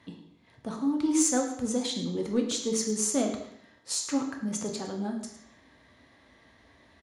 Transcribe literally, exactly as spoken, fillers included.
The hearty self-possession with which this was said struck Mister Challoner.